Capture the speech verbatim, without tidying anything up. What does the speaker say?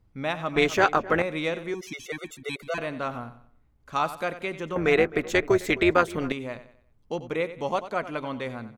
ਮੈਂ ਹਮੇਸ਼ਾ ਆਪਣੇ ਰੀਅਰਵਿਊ ਸ਼ੀਸ਼ੇ ਵਿੱਚ ਦੇਖਦਾ ਰਹਿੰਦਾ ਹਾਂ, ਖਾਸ ਕਰਕੇ ਜਦੋਂ ਮੇਰੇ ਪਿੱਛੇ ਕੋਈ ਸਿਟੀ ਬੱਸ ਹੁੰਦੀ ਹੈ। ਉਹ ਬ੍ਰੇਕ ਬਹੁਤ ਘੱਟ ਲਗਾਉਂਦੇ ਹਨ।